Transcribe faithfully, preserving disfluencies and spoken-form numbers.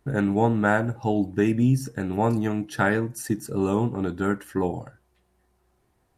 and one man hold babies and one young child sits alone on a dirt floor.